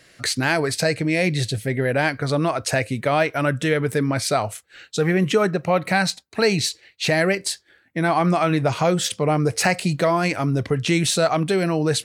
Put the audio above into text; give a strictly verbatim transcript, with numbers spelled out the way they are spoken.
now. It's taken me ages to figure it out because I'm not a techie guy and I do everything myself. So if you've enjoyed the podcast, please share it. You know, I'm not only the host, but I'm the techie guy. I'm the producer. I'm doing all this